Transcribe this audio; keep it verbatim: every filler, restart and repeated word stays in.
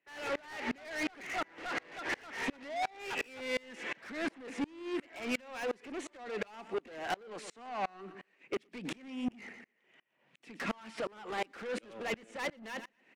Alright, Merry Today is Christmas Eve, and you know, I was going to start it off with a, a little song. It's beginning to cost a lot like Christmas, but I decided not